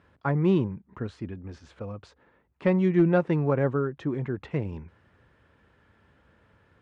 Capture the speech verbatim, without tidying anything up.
"I mean," proceeded Missus Phillips, "can you do nothing whatever to entertain?"